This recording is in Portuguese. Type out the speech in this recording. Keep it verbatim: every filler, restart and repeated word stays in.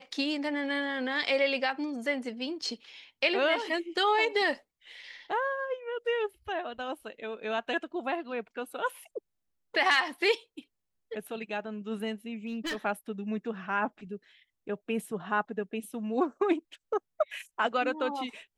aqui, nananana", ele é ligado no duzentos e vinte, ele me Ah, deixa doida. ai, meu Deus do céu. Nossa, eu, eu até tô com vergonha, porque eu sou assim. Tá, assim? Eu sou ligada no duzentos e vinte, eu faço tudo muito rápido. Eu penso rápido, eu penso muito. Agora eu tô te, Nossa.